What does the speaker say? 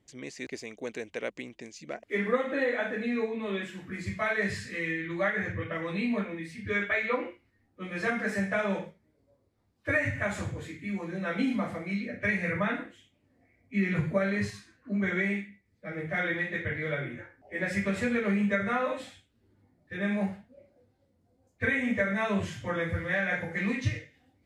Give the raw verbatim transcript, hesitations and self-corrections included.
meses que se encuentra en terapia intensiva. El brote ha tenido uno de sus principales eh, lugares de protagonismo en el municipio de Pailón, donde se han presentado tres casos positivos de una misma familia, tres hermanos, y de los cuales un bebé lamentablemente perdió la vida. En la situación de los internados, tenemos tres internados por la enfermedad de la coqueluche,